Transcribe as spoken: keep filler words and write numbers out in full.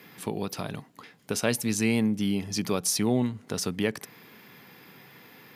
Verurteilung. Das heißt, wir sehen die Situation, das Objekt